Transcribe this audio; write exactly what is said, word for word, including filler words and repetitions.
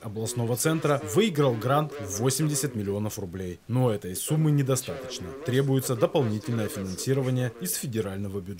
областного центра выиграл грант в восемьдесят миллионов рублей. Но этой суммы недостаточно. Требуется дополнительное финансирование из федерального бюджета.